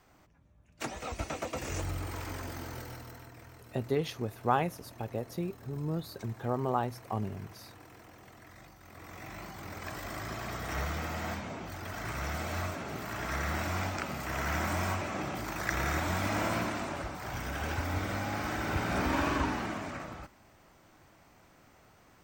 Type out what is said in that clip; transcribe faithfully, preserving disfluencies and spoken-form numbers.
A dish with rice, spaghetti, hummus and caramelized onions.